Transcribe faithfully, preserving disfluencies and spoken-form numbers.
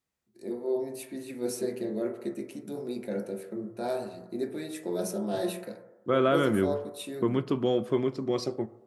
Eu vou me despedir de você aqui agora porque tem que ir dormir, cara. Tá ficando tarde. E depois a gente conversa mais, cara. Vai lá, meu Prazer falar amigo. Foi contigo. muito bom, foi muito bom essa conversa.